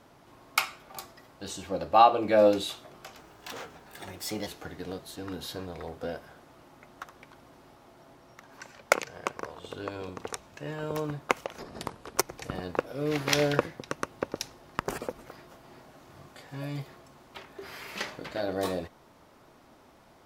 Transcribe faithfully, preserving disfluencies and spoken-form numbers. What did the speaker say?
This is where the bobbin goes. You can see that's pretty good. Let's zoom this in a little bit. Alright, we'll zoom down and over. Okay. Put that right in.